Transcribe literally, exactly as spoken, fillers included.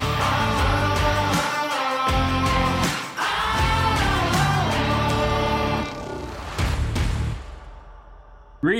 Greetings.